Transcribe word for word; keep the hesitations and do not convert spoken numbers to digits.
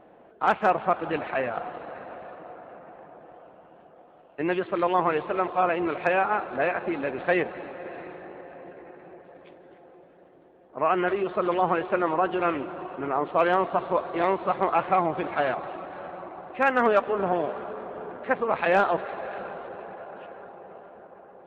أثر فقد الحياء. النبي صلى الله عليه وسلم قال إن الحياء لا يأتي إلا بخير. رأى النبي صلى الله عليه وسلم رجلا من الأنصار ينصح, ينصح أخاه في الحياء، كأنه يقول له كثر حياؤك،